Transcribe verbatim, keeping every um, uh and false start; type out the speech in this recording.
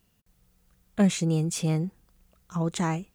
二十年前，敖宅